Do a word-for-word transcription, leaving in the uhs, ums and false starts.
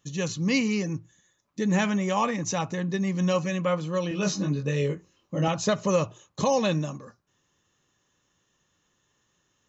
was just me and didn't have any audience out there and didn't even know if anybody was really listening today or, or not, except for the call-in number.